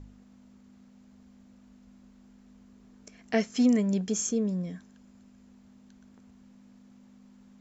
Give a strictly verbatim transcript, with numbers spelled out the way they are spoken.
афина не беси меня